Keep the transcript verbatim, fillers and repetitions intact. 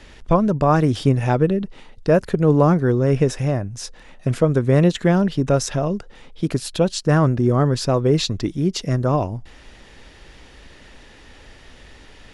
Upon the body he inhabited, death could no longer lay his hands, and from the vantage ground he thus held, he could stretch down the arm of salvation to each and all.